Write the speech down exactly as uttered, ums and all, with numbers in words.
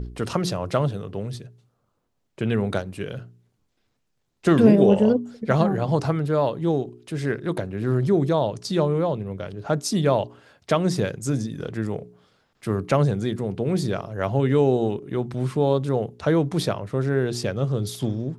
就是他们想要彰显的东西，就那种感觉。就是如果然后然后他们就要又就是又感觉就是又要既要又要那种感觉，他既要彰显自己的这种就是彰显自己这种东西啊，然后又又不说这种，他又不想说是显得很俗，